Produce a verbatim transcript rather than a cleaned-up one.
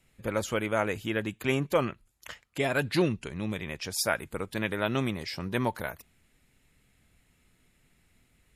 per la sua rivale Hillary Clinton, che ha raggiunto i numeri necessari per ottenere la nomination democratica.